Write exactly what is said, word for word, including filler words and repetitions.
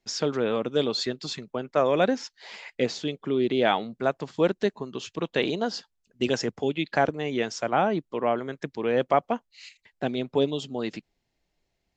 es alrededor de los ciento cincuenta dólares. Esto incluiría un plato fuerte con dos proteínas, dígase pollo y carne y ensalada y probablemente puré de papa. También podemos modificar